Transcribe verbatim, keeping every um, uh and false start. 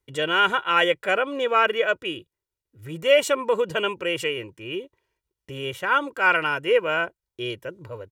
जनाः आयकरं निवार्य अपि विदेशं बहु धनं प्रेषयन्ति, तेषां कारणादेव एतत् भवति।